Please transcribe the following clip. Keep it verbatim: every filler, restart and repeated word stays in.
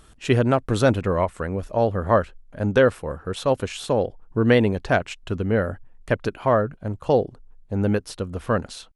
She had not presented her offering with all her heart, and therefore her selfish soul, remaining attached to the mirror, kept it hard and cold in the midst of the furnace.